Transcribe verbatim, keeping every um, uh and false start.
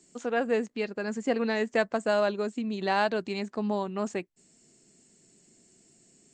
dos horas despierta. No sé si alguna vez te ha pasado algo similar o tienes como, no sé,